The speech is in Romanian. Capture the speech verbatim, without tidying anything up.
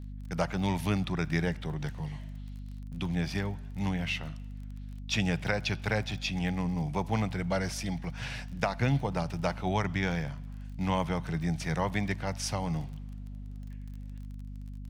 Că dacă nu-l vântură directorul de acolo. Dumnezeu nu e așa. Cine trece, trece, cine nu, nu. Vă pun o întrebare simplă. Dacă, încă o dată, dacă orbii ăia nu aveau credință, erau vindecați sau nu?